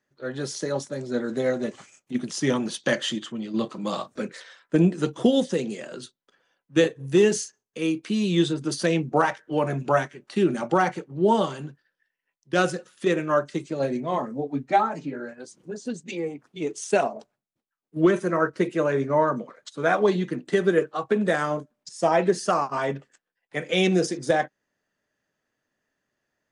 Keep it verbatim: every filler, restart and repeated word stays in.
They're just sales things that are there that you can see on the spec sheets when you look them up. But the, the cool thing is that this A P uses the same bracket one and bracket two. Now, bracket one doesn't fit an articulating arm. What we've got here is, this is the A P itself with an articulating arm on it. So that way you can pivot it up and down, side to side, and aim this exact